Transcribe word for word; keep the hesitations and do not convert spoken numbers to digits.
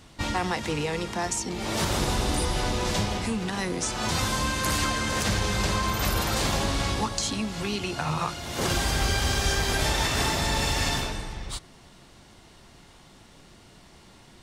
I might be the only person. Who knows what you really are.